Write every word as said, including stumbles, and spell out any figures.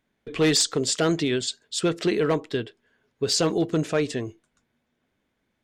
place Constantius swiftly erupted, with some open fighting.